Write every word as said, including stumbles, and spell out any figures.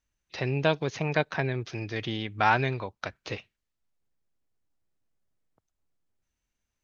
된다고 생각하는 분들이 많은 것 같아.